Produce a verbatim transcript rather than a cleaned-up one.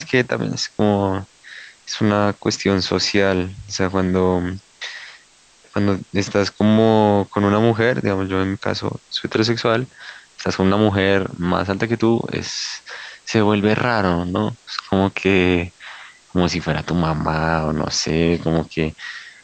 que también es como, es una cuestión social, o sea, cuando, cuando estás como con una mujer, digamos, yo en mi caso soy heterosexual, estás con una mujer más alta que tú, es, se vuelve raro, ¿no? Es como que, como si fuera tu mamá o no sé, como que